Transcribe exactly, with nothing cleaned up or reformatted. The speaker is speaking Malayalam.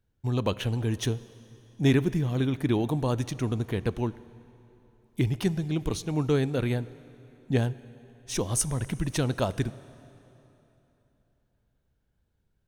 ഉള്ള ഭക്ഷണം കഴിച്ച് നിരവധി ആളുകൾക്ക് രോഗം ബാധിച്ചിട്ടുണ്ടെന്ന് കേട്ടപ്പോൾ എനിക്കെന്തെങ്കിലും പ്രശ്നമുണ്ടോ എന്നറിയാൻ ഞാൻ ശ്വാസം അടക്കിപ്പിടിച്ചാണ് കാത്തിരുന്നത്.